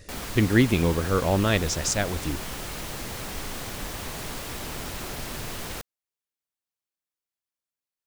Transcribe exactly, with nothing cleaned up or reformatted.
Been grieving over her all night as I sat with you.